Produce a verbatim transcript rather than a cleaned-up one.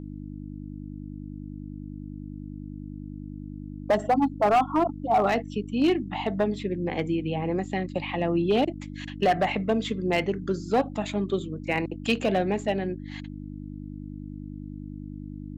بس انا الصراحه في اوقات كتير بحب امشي بالمقادير، يعني مثلا في الحلويات لا بحب امشي بالمقادير بالظبط عشان تظبط. يعني الكيكه لو مثلا